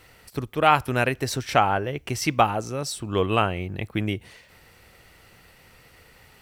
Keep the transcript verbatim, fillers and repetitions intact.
strutturato una rete sociale che si basa sull'online e quindi